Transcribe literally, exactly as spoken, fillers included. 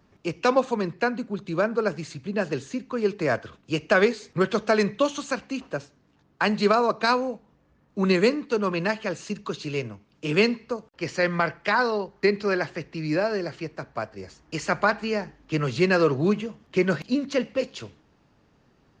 Estamos fomentando y cultivando las disciplinas del circo y el teatro. Y esta vez, nuestros talentosos artistas han llevado a cabo un evento en homenaje al circo chileno. Evento que se ha enmarcado dentro de las festividades de las fiestas patrias. Esa patria que nos llena de orgullo, que nos hincha el pecho.